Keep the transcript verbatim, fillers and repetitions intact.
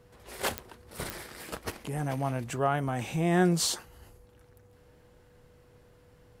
Again, I want to dry my hands.